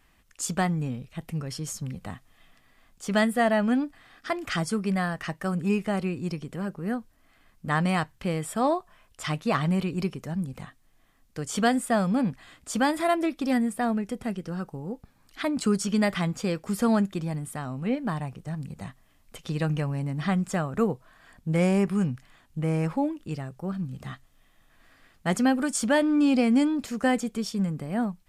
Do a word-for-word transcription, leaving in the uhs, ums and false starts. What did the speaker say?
집안일 같은 것이 있습니다. 집안사람은 한 가족이나 가까운 일가를 이르기도 하고요. 남의 앞에서 자기 아내를 이르기도 합니다. 또 집안싸움은 집안 사람들끼리 하는 싸움을 뜻하기도 하고 한 조직이나 단체의 구성원끼리 하는 싸움을 말하기도 합니다. 특히 이런 경우에는 한자어로 내분, 내홍이라고 합니다. 마지막으로 집안일에는 두 가지 뜻이 있는데요.